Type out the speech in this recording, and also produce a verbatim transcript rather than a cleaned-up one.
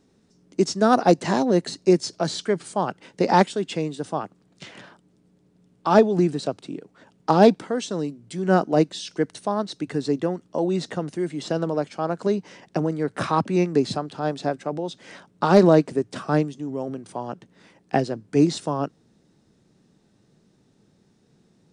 it's not italics, it's a script font. They actually changed the font. I will leave this up to you. I personally do not like script fonts because they don't always come through if you send them electronically, and when you're copying, they sometimes have troubles. I like the Times New Roman font as a base font.